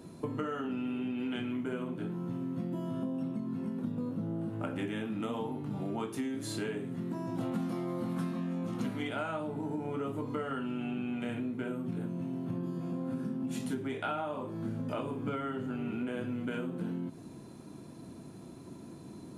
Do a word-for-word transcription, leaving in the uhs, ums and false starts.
a burning building. I didn't know what to say. She took me out of a burning building. She took me out of a burning building.